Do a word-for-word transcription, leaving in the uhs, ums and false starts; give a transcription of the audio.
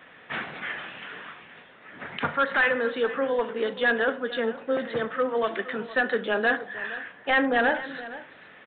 Our first item is the approval of the agenda, which includes the approval of the consent agenda and minutes.